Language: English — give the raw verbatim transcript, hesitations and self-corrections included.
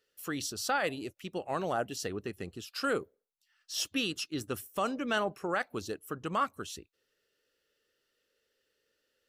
free society if people aren't allowed to say what they think is true. Speech is the fundamental prerequisite for democracy.